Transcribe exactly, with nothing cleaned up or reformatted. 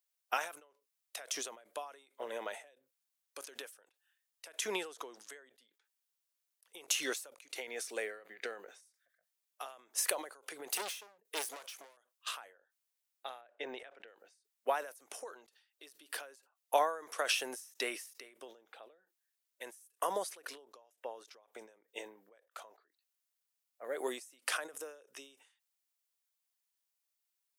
I have no tattoos on my body, only on my head, but they're different. Tattoo needles go very deep into your subcutaneous layer of your dermis. Um, scalp micropigmentation is much more higher uh, in the epidermis. Why that's important is because our impressions stay stable in color and almost like little golf balls dropping them in wet concrete. All right, where you see kind of the, the